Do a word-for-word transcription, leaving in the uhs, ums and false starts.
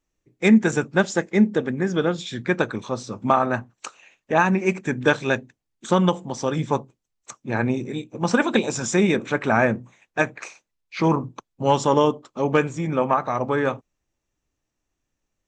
أنت ذات نفسك أنت بالنسبة لشركتك الخاصة، بمعنى يعني اكتب دخلك، صنّف مصاريفك، يعني ال مصاريفك الأساسية بشكل عام، أكل، شرب، مواصلات أو بنزين لو معاك عربية.